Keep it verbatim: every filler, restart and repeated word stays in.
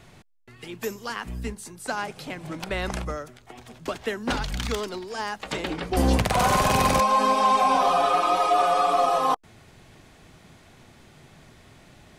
They've been laughing since I can remember, but they're not gonna laugh anymore.